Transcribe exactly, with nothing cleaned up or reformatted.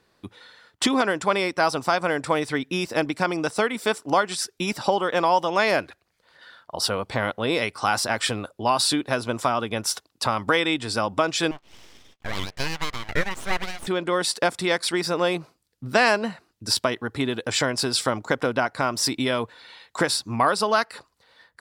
two hundred twenty-eight thousand five hundred twenty-three E T H and becoming the thirty-fifth largest E T H holder in all the land. Also, apparently, a class action lawsuit has been filed against Tom Brady, Gisele Bündchen, who endorsed F T X recently. Then, despite repeated assurances from Crypto dot com C E O Chris Marszalek,